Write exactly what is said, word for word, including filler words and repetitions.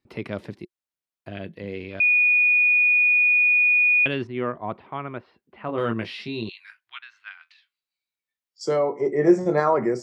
take out fifty at a. Uh, that is your autonomous teller machine. What is that? So it, it is analogous